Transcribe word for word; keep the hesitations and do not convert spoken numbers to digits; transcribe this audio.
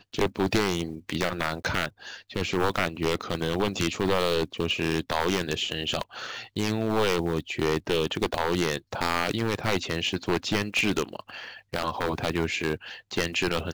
这部电影比较难看，就是我感觉可能问题出在了就是导演的身上，因为我觉得这个导演他因为他以前是做监制的嘛，然后他就是监制了很